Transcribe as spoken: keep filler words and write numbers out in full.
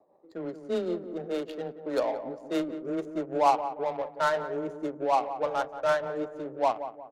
To receive in Haitian Creole, we say receivoir. One more time, receivoir. One last time, receivoir.